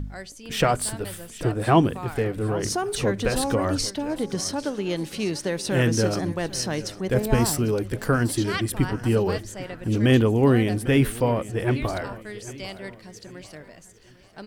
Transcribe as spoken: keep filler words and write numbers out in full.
shots to the to the helmet if they have the right. Some churches already started to subtly infuse their services and, um, and websites with that's A I. That's basically like the currency that these people deal with. And the Mandalorians, they fought the Empire. Offers standard customer service.